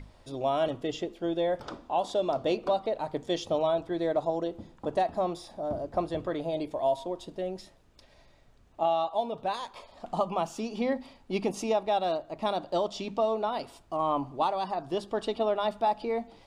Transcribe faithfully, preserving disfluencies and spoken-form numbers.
the line and fish it through there. Also my bait bucket, I could fish the line through there to hold it, but that comes uh, comes in pretty handy for all sorts of things. Uh, on the back of my seat here, you can see I've got a, a kind of El Cheapo knife. Um, why do I have this particular knife back here?